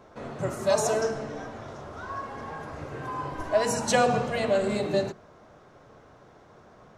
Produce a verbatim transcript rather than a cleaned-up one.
Professor. And this is Joe Prima. He invented